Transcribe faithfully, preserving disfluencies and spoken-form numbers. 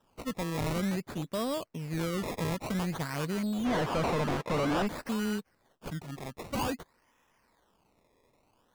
with a lot of new people really stirred up some anxiety in me. I feel sort of awkward on ice ski. Sometimes I fight.